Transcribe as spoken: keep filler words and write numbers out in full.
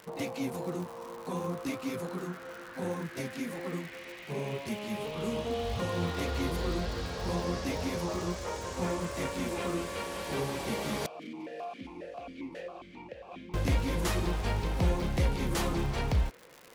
కోటికి ఒకడు కోటికి ఒకడు కోటికి ఒకడు కోటికి ఒకడు కోటికి ఒకడు కోటికి ఒకడు కోటికి ఒకడు కోటికి కోటికి ఒకడు కోటికి ఒకడు